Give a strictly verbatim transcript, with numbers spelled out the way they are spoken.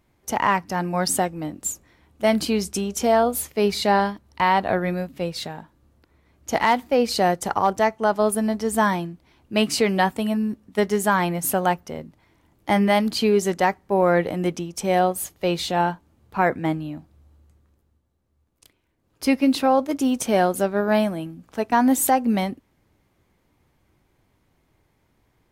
to act on more segments. Then choose Details, Fascia, Add or Remove Fascia. To add fascia to all deck levels in a design, make sure nothing in the design is selected, and then choose a deck board in the Details, Fascia, Part menu. To control the details of a railing, click on the segment